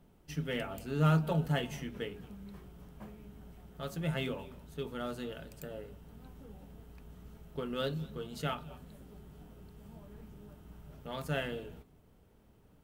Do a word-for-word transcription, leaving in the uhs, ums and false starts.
去背啊，只是它动态去背。然后这边还有，所以回到这里来，再滚轮滚一下，然后再